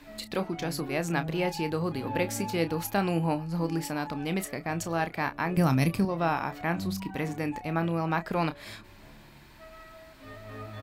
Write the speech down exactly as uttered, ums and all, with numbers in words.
trochu času viac na prijatie dohody o Brexite, dostanú ho. Zhodli sa na tom nemecká kancelárka Angela Merkelová a francúzsky prezident Emmanuel Macron.